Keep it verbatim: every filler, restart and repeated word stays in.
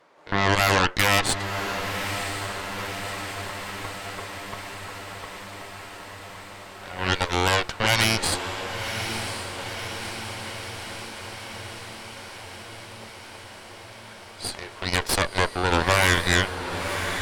Allow our guest. We're into the low twenties. See if we get something up a little higher here.